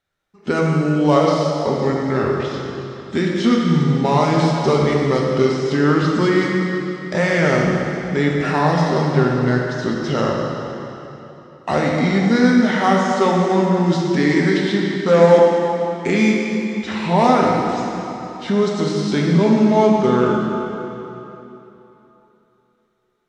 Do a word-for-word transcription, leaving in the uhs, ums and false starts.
them less of a nurse. They took my study method seriously, and they passed on their next attempt. I even had someone who stated she fell eight times. She was a single mother.